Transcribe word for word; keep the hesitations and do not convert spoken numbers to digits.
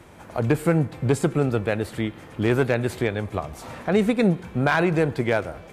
uh, different disciplines of dentistry, laser dentistry and implants. And if we can marry them together,